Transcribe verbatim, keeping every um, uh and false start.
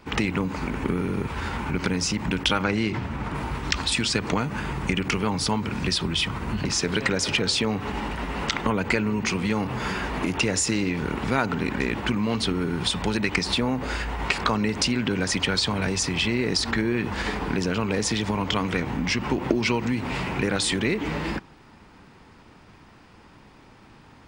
Donc euh, le principe de travailler sur ces points et de trouver ensemble les solutions. Et c'est vrai que la situation dans laquelle nous nous trouvions était assez vague. Tout le monde se, se posait des questions. Qu'en est-il de la situation à la S C G? Est-ce que les agents de la S C G vont rentrer en grève? Je peux aujourd'hui les rassurer.